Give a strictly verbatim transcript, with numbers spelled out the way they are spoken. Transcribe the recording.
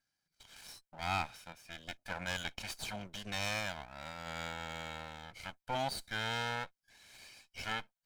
Ah, ça c'est l'éternelle question binaire. Euh, je pense que je